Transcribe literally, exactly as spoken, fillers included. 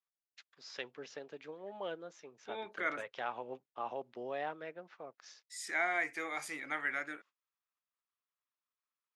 Tipo, cem por cento de um humano, assim, sabe? Pô, cara... Tanto é que a, ro... a robô é a Megan Fox. Ah, então, assim, na verdade...